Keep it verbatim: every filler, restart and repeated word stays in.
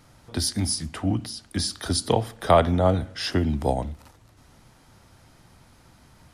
des Instituts ist Christoph Kardinal Schönborn.